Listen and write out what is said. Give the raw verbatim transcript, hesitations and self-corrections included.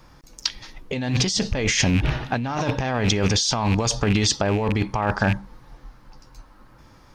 In anticipation, another parody of the song was produced by Warby Parker.